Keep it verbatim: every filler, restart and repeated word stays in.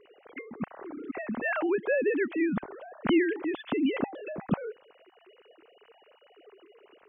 Now with that interview, here is King Ed.